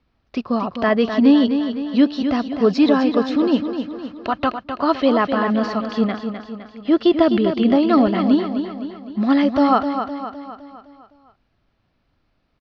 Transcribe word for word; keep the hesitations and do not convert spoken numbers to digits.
अस्तिको हप्तादेखि नै यो किताब खोजिरहेको छु नि, पटक्क फेला पार्न सकिन। यो किताब भेटिँदैन होला नि? मलाई त